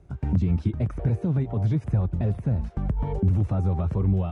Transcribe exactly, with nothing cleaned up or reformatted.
Dzięki ekspresowej odżywce od L C. Dwufazowa formuła